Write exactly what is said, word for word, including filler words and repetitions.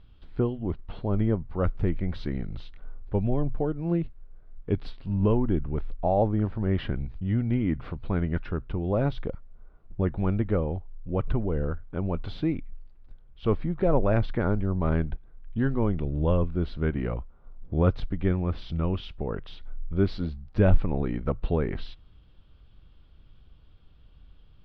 filled with plenty of breathtaking scenes, but more importantly, it's loaded with all the information you need for planning a trip to Alaska, like when to go, what to wear, and what to see. So if you've got Alaska on your mind, you're going to love this video. Let's begin with snow sports. This is definitely the place.